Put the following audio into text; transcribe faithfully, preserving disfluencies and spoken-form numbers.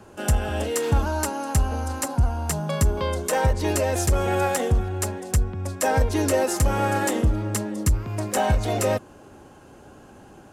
That Juliet smile, that Juliet smile, that Juliet.